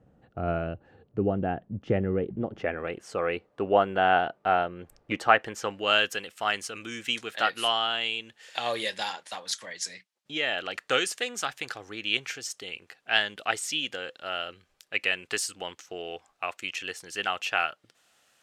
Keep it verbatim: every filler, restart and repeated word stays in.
uh, the one that generate not generate sorry the one that um you type in some words and it finds a movie with that if, line. Oh yeah, that that was crazy. Yeah, like those things I think are really interesting, and I see that um again, this is one for our future listeners in our chat.